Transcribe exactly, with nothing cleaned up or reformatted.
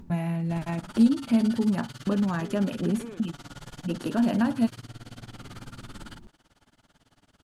mà là kiếm thêm thu nhập bên ngoài cho mẹ Uyển thì, thì chị có thể nói thêm.